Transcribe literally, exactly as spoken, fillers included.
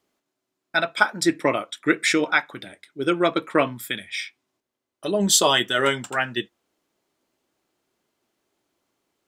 and a patented product, Gripsure Aquadeck, with a rubber crumb finish, alongside their own branded